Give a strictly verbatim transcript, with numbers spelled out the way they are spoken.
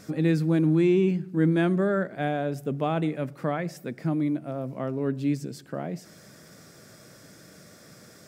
It is when we remember as the body of Christ the coming of our Lord Jesus Christ.